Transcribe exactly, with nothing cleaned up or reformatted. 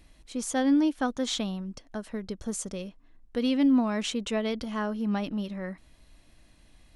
She suddenly felt ashamed of her duplicity, but even more she dreaded how he might meet her.